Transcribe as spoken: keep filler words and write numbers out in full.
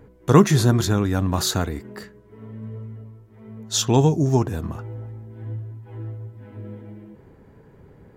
Proč zemřel Jan Masaryk? Slovo úvodem.